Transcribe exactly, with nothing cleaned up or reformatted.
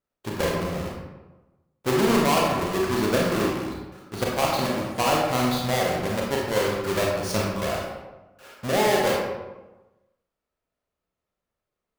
today. The lunar module, which was eventually used, is approximately five times smaller than the proposed direct-descent craft. Moreover,